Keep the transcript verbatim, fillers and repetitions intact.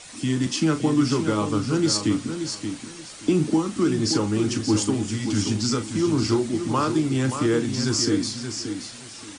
que ele tinha quando jogava RuneScape. Enquanto ele inicialmente postou vídeos de desafio no jogo Madden N F L dezesseis.